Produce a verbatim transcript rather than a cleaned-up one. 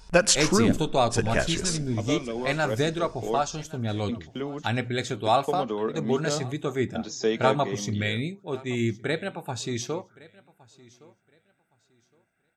Έτσι, αυτό το άτομο αρχίζει να δημιουργεί ένα δέντρο αποφάσεων στο μυαλό του. Αν επιλέξω το Α, τότε μπορεί να συμβεί το Β. Πράγμα που σημαίνει ότι πρέπει να αποφασίσω